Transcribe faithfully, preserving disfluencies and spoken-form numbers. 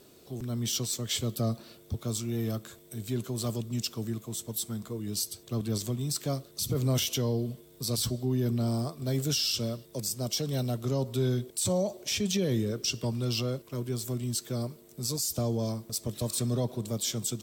na Mistrzostwach Świata pokazuje, jak wielką zawodniczką, wielką sportsmenką jest Klaudia Zwolińska. Z pewnością zasługuje na najwyższe odznaczenia, nagrody. Co się dzieje? Przypomnę, że Klaudia Zwolińska została sportowcem roku dwa tysiące